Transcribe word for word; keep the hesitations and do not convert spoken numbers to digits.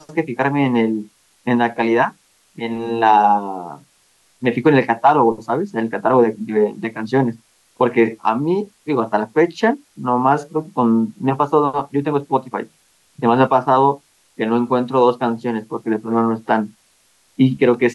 que fijarme en el, en la calidad, en la, me fijo en el catálogo, ¿sabes? En el catálogo de, de, de canciones. Porque a mí, digo, hasta la fecha, nomás creo que con, me ha pasado, yo tengo Spotify, además me ha pasado que no encuentro dos canciones porque de plano no están. Y creo que